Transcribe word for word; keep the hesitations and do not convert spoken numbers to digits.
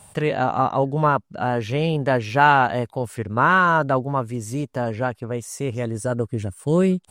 alguma agenda já é, confirmada, alguma visita já que vai ser realizada ou que já foi?